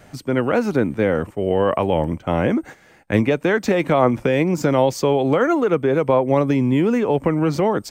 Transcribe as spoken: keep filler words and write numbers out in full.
who's been a resident there for a long time, and get their take on things and also learn a little bit about one of the newly opened resorts.